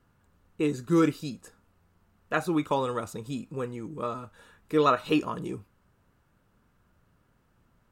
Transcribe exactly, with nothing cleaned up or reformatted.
is good heat. That's what we call it in wrestling, heat, when you uh, get a lot of hate on you.